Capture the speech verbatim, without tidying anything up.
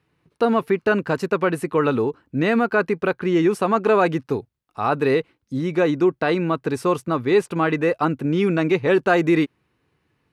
ಉತ್ತಮ ಫಿಟ್ ಅನ್ ಖಚಿತಪಡಿಸಿಕೊಳ್ಳಲು ನೇಮಕಾತಿ ಪ್ರಕ್ರಿಯೆಯು ಸಮಗ್ರವಾಗಿತ್ತು, ಆದ್ರೆ ಈಗ ಇದು ಟೈಮ್ ಮತ್ ರಿಸೋರ್ಸ್ನ ವೇಸ್ಟ್ ಮಾಡಿದೆ ಅಂತ್ ನೀವ್ ನಂಗೆ ಹೇಳ್ತಾ ಇದೀರಿ.